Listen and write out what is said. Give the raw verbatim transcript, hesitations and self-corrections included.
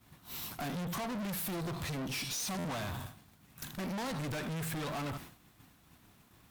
Uh, you probably feel the pinch somewhere. It might be that you feel unappreciated